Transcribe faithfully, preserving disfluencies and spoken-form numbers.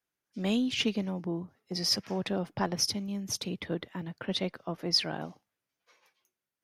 Mei Shigenobu is a supporter of Palestinian statehood and a critic of Israel.